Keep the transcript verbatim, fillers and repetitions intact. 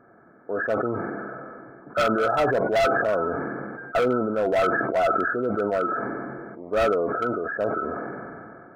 or something. Um, it has a black tongue. I don't even know why it's black. It should have been like red or pink or something.